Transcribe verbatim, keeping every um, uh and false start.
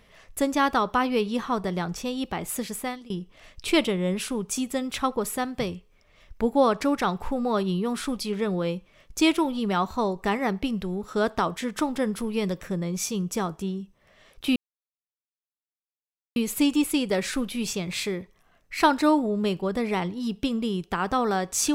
增加到八月一号的两千一百四十三例，确诊人数激增超过三倍。不过，州长库莫引用数据认为，接种疫苗后感染病毒和导致重症住院的可能性较低。据 C D C 的数据显示，上周五美国的染疫病例达到了七